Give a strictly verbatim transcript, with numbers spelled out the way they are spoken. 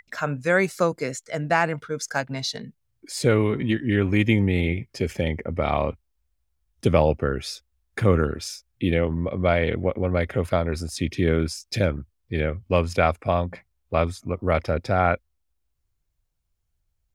become very focused, and that improves cognition. So you're leading me to think about developers, coders. You know, my one of my co-founders and C T Os, Tim, you know, loves Daft Punk, loves Rat-Tat-Tat.